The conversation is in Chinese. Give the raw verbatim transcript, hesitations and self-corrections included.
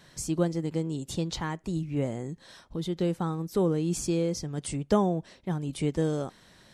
习惯真的跟你天差地远，或是对方做了一些什么举动让你觉得